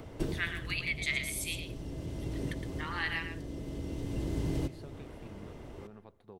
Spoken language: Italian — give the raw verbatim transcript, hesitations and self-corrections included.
tra lui e Jessie. Nara. Ho visto anche il film, quello che hanno fatto dopo.